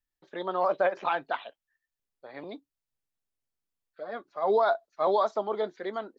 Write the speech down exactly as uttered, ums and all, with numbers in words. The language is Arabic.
فريمان هو اللي هيطلع ينتحر، فاهمني؟ فاهم؟ فهو فهو اصلا مورجان فريمان